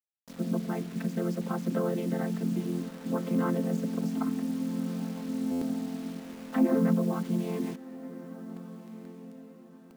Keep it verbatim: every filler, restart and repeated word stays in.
would look like, because there was a possibility that I could be working on it as a postdoc. I remember walking in and